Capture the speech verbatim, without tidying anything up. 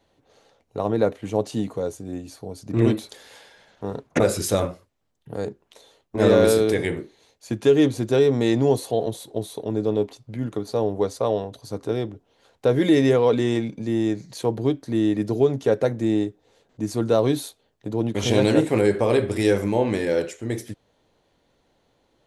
l'armée la plus gentille, quoi. C'est, ils sont, c'est des Mm. brutes. Ouais, Ouais, c'est ça. ouais. Non, Mais non, mais c'est euh, terrible. c'est terrible, c'est terrible. Mais nous, on se rend- on, se- on se- on est dans notre petite bulle comme ça, on voit ça, on trouve ça terrible. T'as vu les, les, les, les- sur Brut, les, les drones qui attaquent des, des soldats russes, les drones J'ai ukrainiens un qui... ami a- qui en avait parlé brièvement, mais euh, tu peux m'expliquer?